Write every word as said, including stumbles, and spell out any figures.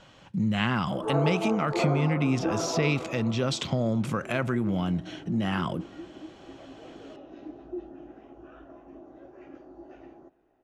now and making our communities a safe and just home for everyone now.